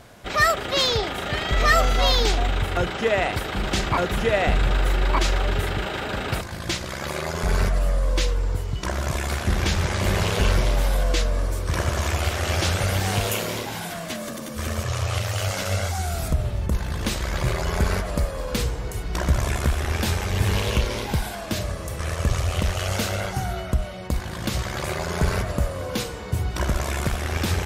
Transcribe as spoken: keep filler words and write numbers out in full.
Help me! Help me! Okay. Okay.